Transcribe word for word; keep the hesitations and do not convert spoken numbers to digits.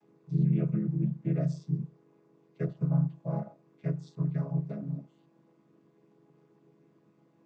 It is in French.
dix-huit rue Louis Pélassy, quatre-vingt-trois, quatre cent quarante à Mons.